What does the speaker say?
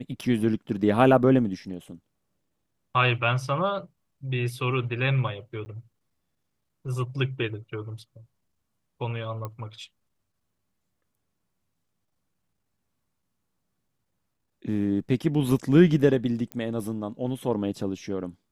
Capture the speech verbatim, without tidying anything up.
İkiyüzlülüktür diye. Hala böyle mi düşünüyorsun? Hayır, ben sana bir soru dilemma yapıyordum. Zıtlık belirtiyordum sana. Konuyu anlatmak için. Ee, peki bu zıtlığı giderebildik mi en azından? Onu sormaya çalışıyorum.